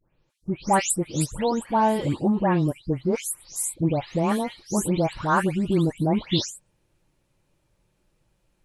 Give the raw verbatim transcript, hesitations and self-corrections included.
Sie zeigt sich im Tonfall, im Umgang mit Besitz, in der Fairness und in der Frage, wie du mit Menschen